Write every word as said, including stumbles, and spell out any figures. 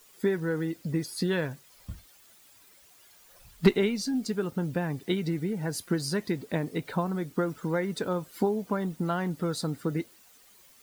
February this year. The Asian Development Bank (A D B) has projected an economic growth rate of four point nine percent for the